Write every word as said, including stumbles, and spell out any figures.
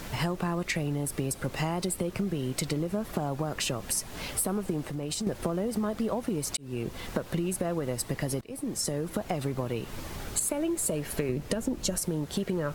Help our trainers be as prepared as they can be to deliver fur workshops. Some of the information that follows might be obvious to you, but please bear with us because it isn't so for everybody. Selling safe food doesn't just mean keeping our